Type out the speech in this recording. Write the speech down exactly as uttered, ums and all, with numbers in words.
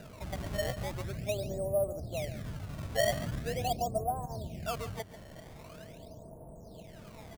They're just pulling me all over the place. Get it up on the line.